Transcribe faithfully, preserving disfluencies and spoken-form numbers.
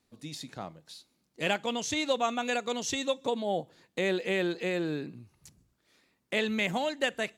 D C Comics. Era conocido, Batman era conocido como el, el, el, el mejor detec-